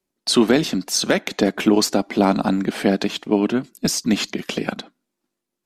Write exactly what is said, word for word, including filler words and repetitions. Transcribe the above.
Zu welchem Zweck der Klosterplan angefertigt wurde, ist nicht geklärt.